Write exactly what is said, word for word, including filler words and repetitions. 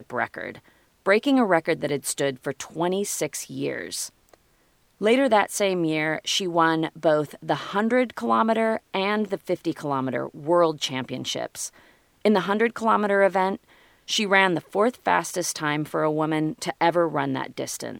record, breaking a record that had stood for twenty-six years. Later that same year, she won both the one hundred kilometer and the fifty kilometer world championships. In the one hundred kilometer event, she ran the fourth fastest time for a woman to ever run that distance.